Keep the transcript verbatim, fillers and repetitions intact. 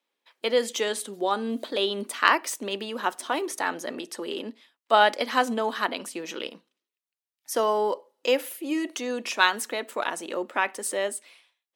It is just one plain text. Maybe you have timestamps in between, but it has no headings usually. So if you do transcript for S E O practices,